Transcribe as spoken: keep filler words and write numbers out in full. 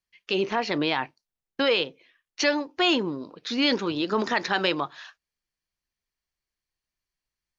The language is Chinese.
给他什么呀？对，争贝母，定出一个，我们看川贝母。